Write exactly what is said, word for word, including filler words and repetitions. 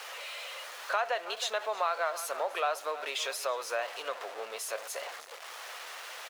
Kadar nič ne pomaga, samo glasba obriše solze in opogumi srce.